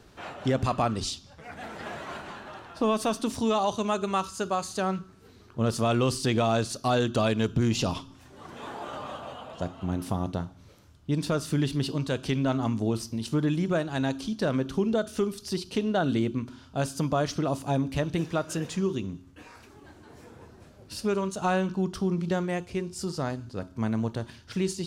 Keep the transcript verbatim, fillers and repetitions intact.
Ihr Papa nicht. So was hast du früher auch immer gemacht, Sebastian? Und es war lustiger als all deine Bücher, sagt mein Vater. Jedenfalls fühle ich mich unter Kindern am wohlsten. Ich würde lieber in einer Kita mit hundertfünfzig Kindern leben, als zum Beispiel auf einem Campingplatz in Thüringen. Es würde uns allen gut tun, wieder mehr Kind zu sein, sagt meine Mutter. Schließlich